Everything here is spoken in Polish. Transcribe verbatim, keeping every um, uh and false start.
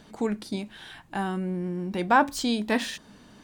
kulki um, tej babci. Też